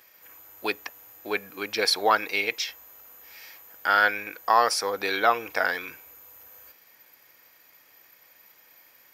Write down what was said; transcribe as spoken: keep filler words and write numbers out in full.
with with with just one H, and also the long time